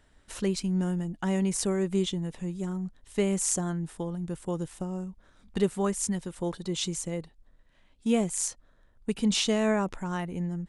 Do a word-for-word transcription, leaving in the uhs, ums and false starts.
Fleeting moment, I only saw a vision of her young, fair son falling before the foe, but her voice never faltered as she said, "Yes, we can share our pride in them